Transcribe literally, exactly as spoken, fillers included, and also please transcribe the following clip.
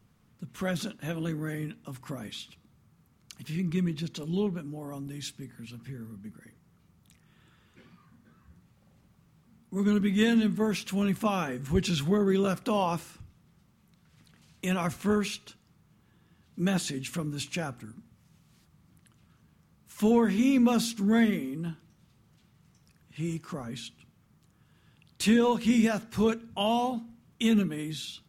the present heavenly reign of Christ. If you can give me just a little bit more on these speakers up here, it would be great. We're going to begin in verse twenty-five, which is where we left off in our first message from this chapter. For he must reign, he, Christ, till he hath put all enemies